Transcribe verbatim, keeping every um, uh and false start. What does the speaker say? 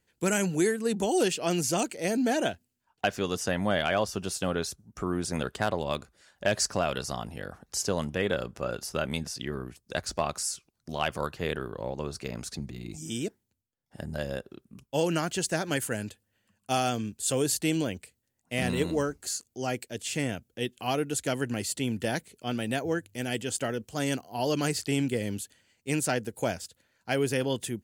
but I'm weirdly bullish on Zuck and Meta. I feel the same way. I also just noticed perusing their catalog, xCloud is on here. It's still in beta, but so that means your Xbox Live Arcade or all those games can be. Yep. And the oh, not just that, my friend. Um, so is Steam Link, and mm. it works like a champ. It auto-discovered my Steam Deck on my network, and I just started playing all of my Steam games inside the Quest. I was able to